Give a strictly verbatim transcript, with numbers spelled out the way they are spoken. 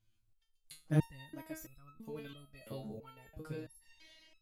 That's that. Like I said, I went a little bit over on that because